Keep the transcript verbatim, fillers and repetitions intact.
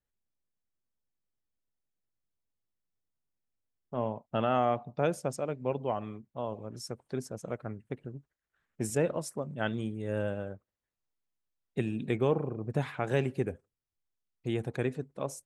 اه انا كنت لسه هسألك برضو عن اه لسه كنت لسه هسألك عن الفكرة دي. ازاي اصلا يعني آه، الايجار بتاعها غالي كده؟ هي تكاليف